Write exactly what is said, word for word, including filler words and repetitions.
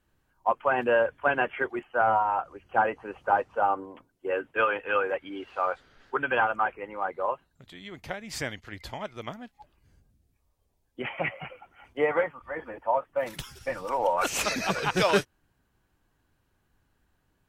I planned a planned that trip with uh, with Caddy to the States. Um, yeah, early early that year, so wouldn't have been able to make it anyway, guys. You and Caddy sounding pretty tight at the moment. Yeah, yeah, reasonably, reasonably tight. It's been it's been a little while.